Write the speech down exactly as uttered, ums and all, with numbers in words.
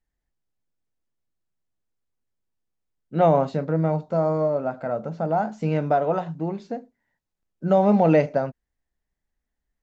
No, siempre me ha gustado las caraotas saladas, sin embargo, las dulces no me molestan.